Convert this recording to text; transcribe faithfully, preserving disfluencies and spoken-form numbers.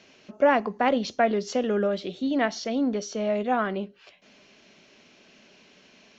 praegu päris palju tselluloosi Hiinasse, Indiasse ja Iraani.